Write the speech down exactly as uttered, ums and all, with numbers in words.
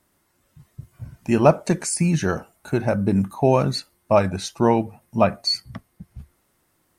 The epileptic seizure could have been caused by the strobe lights.